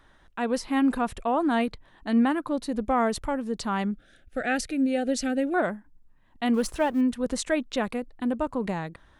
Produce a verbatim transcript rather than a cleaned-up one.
I was handcuffed all night and manacled to the bars part of the time for asking the others how they were, and was threatened with a straitjacket and a buckle gag.